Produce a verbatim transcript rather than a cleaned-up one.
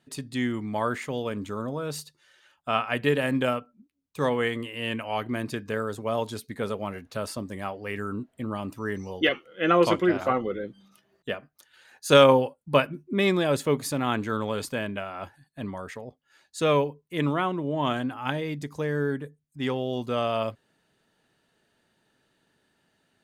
to do Marshall and Journalist. Uh, I did end up throwing in Augmented there as well, just because I wanted to test something out later in, in round three, and we'll. Yep, and I was completely fine with it. Yeah. So, but mainly I was focusing on Journalist and uh, and Marshall. So in round one, I declared the old uh,